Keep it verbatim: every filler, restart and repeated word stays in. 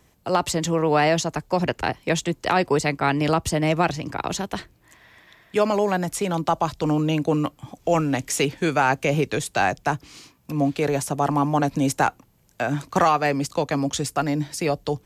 lapsen surua ei osata kohdata. Jos nyt aikuisenkaan, niin lapsen ei varsinkaan osata. Joo, mä luulen, että siinä on tapahtunut niin kuin onneksi hyvää kehitystä, että mun kirjassa varmaan monet niistä äh, kraaveimmista kokemuksista niin sijoittu